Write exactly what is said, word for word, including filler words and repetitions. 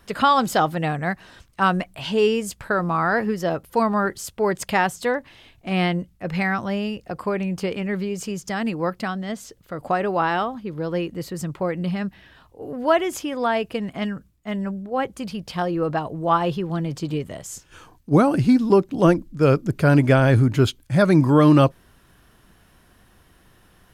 to call himself an owner. Um, Hayes Permar, who's a former sportscaster, and apparently, according to interviews he's done, he worked on this for quite a while. He really, this was important to him. What is he like, and and and what did he tell you about why he wanted to do this? Well, he looked like the the kind of guy who, just having grown up